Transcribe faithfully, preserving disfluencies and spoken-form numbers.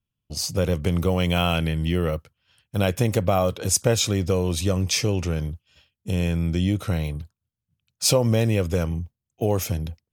that have been going on in Europe. And I think about especially those young children in the Ukraine, so many of them orphaned,